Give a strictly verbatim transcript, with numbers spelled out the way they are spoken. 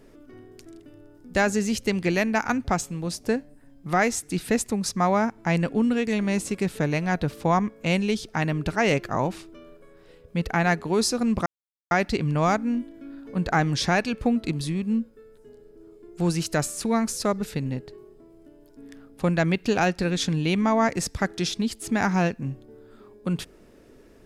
Da sie sich dem Geländer anpassen musste, weist die Festungsmauer eine unregelmäßige verlängerte Form ähnlich einem Dreieck auf, mit einer größeren Breite im Norden und einem Scheitelpunkt im Süden, wo sich das Zugangstor befindet. Von der mittelalterlichen Lehmmauer ist praktisch nichts mehr erhalten und